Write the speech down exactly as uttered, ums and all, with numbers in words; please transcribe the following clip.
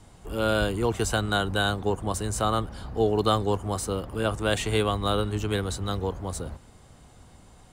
yol kəsənlərdən qorxması, insanın oğrudan qorxması və yaxud vəhşi heyvanların hücum etməsindən qorxması.